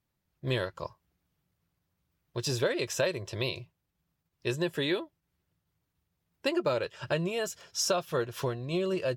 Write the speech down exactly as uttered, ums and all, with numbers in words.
miracle, which is very exciting to me. Isn't it for you? Think about it. Aeneas suffered for nearly a